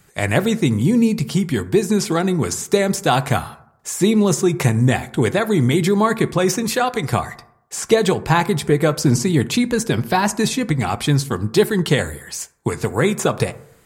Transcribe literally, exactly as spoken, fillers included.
and everything you need to keep your business running with Stamps dot com. Seamlessly connect with every major marketplace and shopping cart. Schedule package pickups and see your cheapest and fastest shipping options from different carriers with the rates up to